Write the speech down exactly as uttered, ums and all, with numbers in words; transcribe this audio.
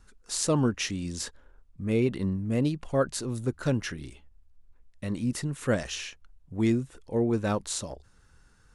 summer cheese made in many parts of the country and eaten fresh, with or without salt.